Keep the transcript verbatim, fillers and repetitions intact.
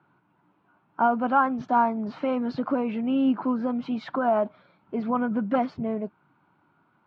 Albert Einstein's famous equation E equals mc squared is one of the best known